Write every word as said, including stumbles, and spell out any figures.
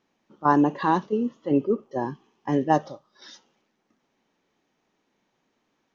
by McCarthy, Sengupta and Vatoff.